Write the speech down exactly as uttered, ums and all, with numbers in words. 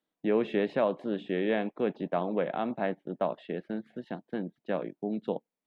由学校至学院各级党委安排指导学生思想政治教育工作。